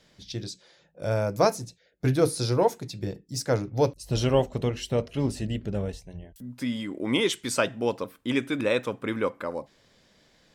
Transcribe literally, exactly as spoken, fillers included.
Через э, двадцать придет стажировка тебе и скажут, вот... Стажировка только что открылась, иди подавайся на нее. Ты умеешь писать ботов или ты для этого привлек кого-то?